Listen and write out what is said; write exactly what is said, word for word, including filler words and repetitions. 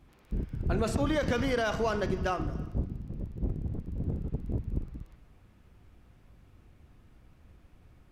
المسؤولية كبيرة يا اخواننا قدامنا.